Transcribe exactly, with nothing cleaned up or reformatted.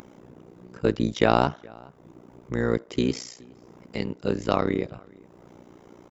Khadijah, Myrtis, and Azaria.